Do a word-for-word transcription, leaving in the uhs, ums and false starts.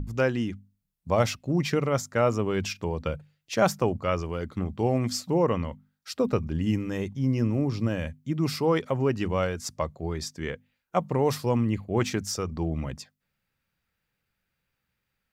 Вдали. Ваш кучер рассказывает что-то, часто указывая кнутом в сторону, что-то длинное и ненужное, и душой овладевает спокойствие. О прошлом не хочется думать.